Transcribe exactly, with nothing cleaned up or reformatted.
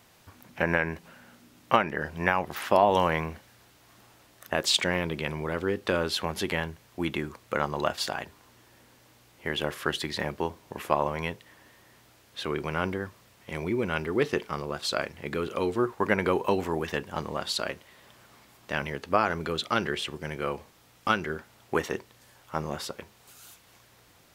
and then under. Now we're following that strand again. Whatever it does, once again, we do, but on the left side. Here's our first example. We're following it. So we went under, and we went under with it on the left side. It goes over. We're going to go over with it on the left side. Down here at the bottom, it goes under, so we're going to go under with it on the left side.